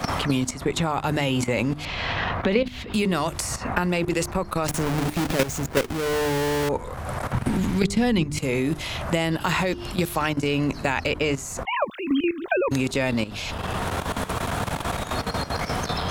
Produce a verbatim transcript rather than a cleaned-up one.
communities, which are amazing. But if you're not, and maybe this podcast is one of the few places that you're returning to, then I hope you're finding that it is your journey.